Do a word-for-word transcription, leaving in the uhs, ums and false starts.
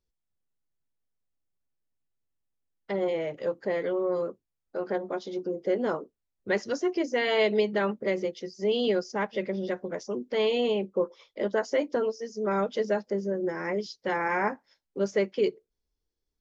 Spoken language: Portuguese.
É, eu quero, eu quero um pote de glitter, não. Mas se você quiser me dar um presentezinho, sabe, já que a gente já conversa um tempo, eu tô aceitando os esmaltes artesanais, tá? Você que